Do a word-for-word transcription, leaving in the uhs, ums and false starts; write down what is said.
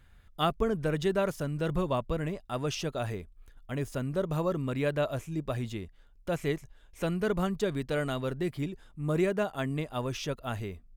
आपण दर्जेदार संदर्भ वापरणे आवश्यक आहे आणि संदर्भावर मर्यादा असली पाहिजे तसेच संदर्भांच्या वितरणावर देखील मर्यादा आणणे आवश्यक आहे.